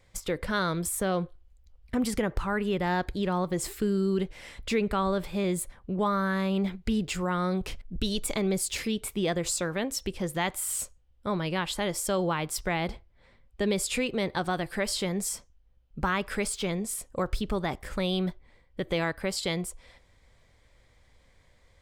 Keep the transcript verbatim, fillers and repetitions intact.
sister comes. So I'm just going to party it up, eat all of his food, drink all of his wine, be drunk, beat and mistreat the other servants, because that's, oh my gosh, that is so widespread. The mistreatment of other Christians by Christians or people that claim that they are Christians.